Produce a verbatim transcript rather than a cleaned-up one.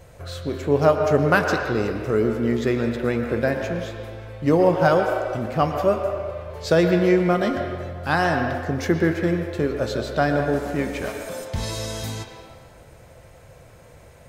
which will help dramatically improve New Zealand's green credentials, your health and comfort, saving you money and contributing to a sustainable future.